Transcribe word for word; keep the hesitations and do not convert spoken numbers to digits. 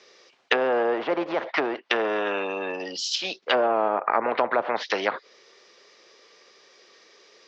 Heu, j'allais dire que, heu, si, heu, à montant plafond, c'est-à-dire?